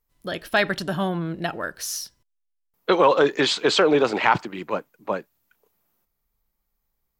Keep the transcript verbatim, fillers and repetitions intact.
like fiber to the home networks? Well, it, it certainly doesn't have to be, but but